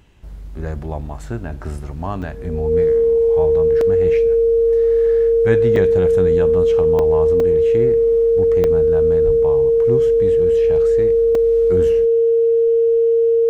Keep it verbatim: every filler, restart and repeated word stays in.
ürək bulanması, nə qızdırma, nə ümumi haldan düşmə, heç nə. Və digər tərəfdən də yaddan çıxarmaq lazım deyil ki, bu peyvəndlənmə ilə bağlı. Plus biz öz şəxsi, öz